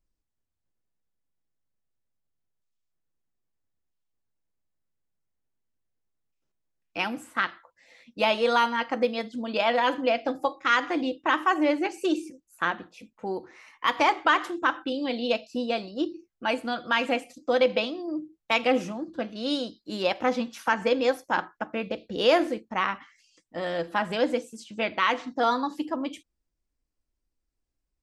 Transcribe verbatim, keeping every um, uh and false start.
É um saco. E aí, lá na academia de mulher, as mulheres estão focadas ali para fazer exercício, sabe? Tipo, até bate um papinho ali, aqui e ali, mas, no, mas a instrutora é bem pega junto ali e é para a gente fazer mesmo, para perder peso e para uh, fazer o exercício de verdade. Então, ela não fica muito